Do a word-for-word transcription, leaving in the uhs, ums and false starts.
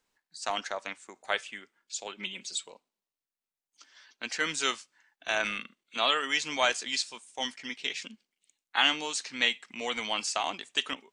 sound traveling through quite a few solid mediums as well. In terms of um, another reason why it's a useful form of communication, animals can make more than one sound. If they can